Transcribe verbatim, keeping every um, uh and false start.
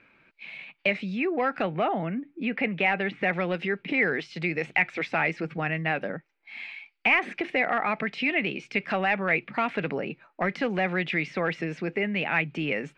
If you work alone, you can gather several of your peers to do this exercise with one another. Ask if there are opportunities to collaborate profitably or to leverage resources within the ideas